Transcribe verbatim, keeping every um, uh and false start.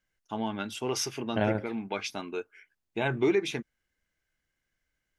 Tamamen. Sonra sıfırdan tekrar Evet. mı başlandı? Yani böyle bir şey